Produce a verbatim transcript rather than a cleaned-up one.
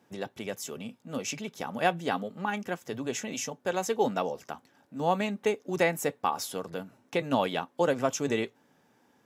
delle applicazioni, noi ci clicchiamo e avviamo Minecraft Education Edition per la seconda volta. Nuovamente utenza e password. Che noia, ora vi faccio vedere